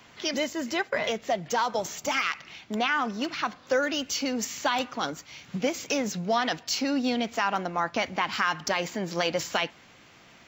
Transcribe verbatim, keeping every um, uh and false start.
This is different. It's a double stack. Now you have thirty-two cyclones. This is one of two units out on the market that have Dyson's latest cyclone.